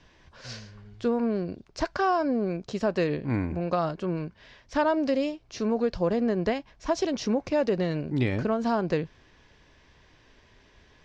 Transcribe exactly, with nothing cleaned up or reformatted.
음. 좀 착한 기사들, 음. 뭔가 좀 사람들이 주목을 덜 했는데 사실은 주목해야 되는 예. 그런 사안들.